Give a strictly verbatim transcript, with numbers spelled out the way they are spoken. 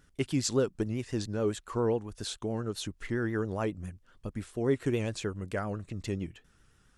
Icky's lip beneath his nose curled with the scorn of superior enlightenment, but before he could answer, McGowan continued.